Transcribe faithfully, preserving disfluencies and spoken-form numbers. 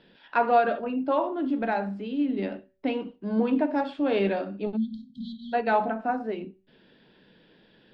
Agora, o entorno de Brasília tem muita cachoeira e muito legal para fazer.